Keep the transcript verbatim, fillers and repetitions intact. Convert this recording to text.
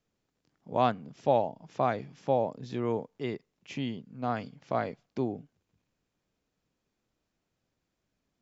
one four five four zero eight three nine five two